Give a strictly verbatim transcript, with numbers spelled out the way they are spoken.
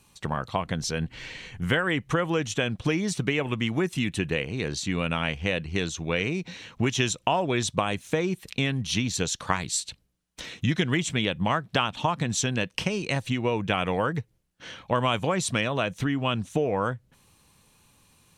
Mister Mark Hawkinson, very privileged and pleased to be able to be with you today as you and I head His way, which is always by faith in Jesus Christ. You can reach me at mark dot hawkinson at k f u o dot org or my voicemail at three one four,